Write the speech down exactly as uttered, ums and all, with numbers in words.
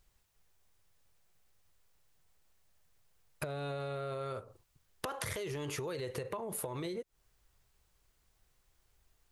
Euh, Pas très jeune, tu vois, il était pas enfant, mais